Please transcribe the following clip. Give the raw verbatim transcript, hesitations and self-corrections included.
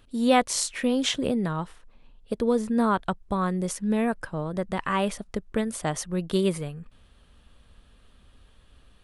Yet, strangely enough, it was not upon this miracle that the eyes of the princess were gazing.